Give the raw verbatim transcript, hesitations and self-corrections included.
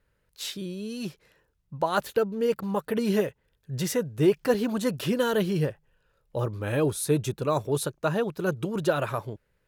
छी! बाथटब में एक मकड़ी है जिसे देख कर ही मुझे घिन आ रही है और मैं उससे जितना हो सकता है उतना दूर जा रहा हूँ।